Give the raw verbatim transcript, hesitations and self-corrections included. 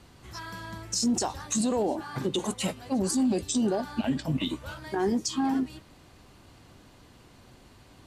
진짜 부드러워. 아까 똑같아. 이거 무슨 맥주인데? 난창비. 난창.